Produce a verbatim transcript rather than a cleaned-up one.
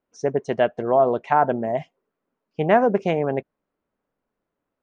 exhibited at the Royal Academy. He never became an